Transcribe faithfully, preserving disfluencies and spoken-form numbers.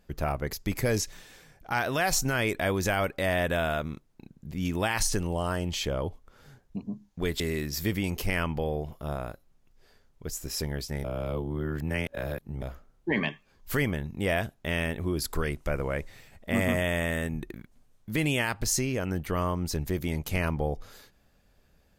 topics because uh, last night I was out at um, the Last in Line show, mm-hmm. which is Vivian Campbell. Uh, what's the singer's name? Uh, we're na- uh, Freeman. Freeman, yeah, and who was great, by the way. And mm-hmm. Vinny Appice on the drums and Vivian Campbell.